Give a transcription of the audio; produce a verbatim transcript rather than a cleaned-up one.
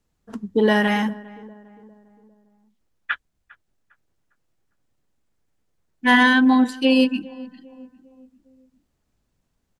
Popular है। मैं mostly